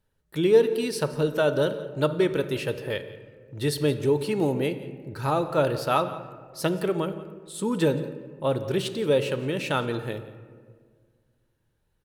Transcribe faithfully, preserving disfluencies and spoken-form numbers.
Clear की सफलता दर नब्बे प्रतिशत है, जिसमें जोखिमों में घाव का रिसाव, संक्रमण, सूजन और दृष्टिवैषम्य शामिल हैं।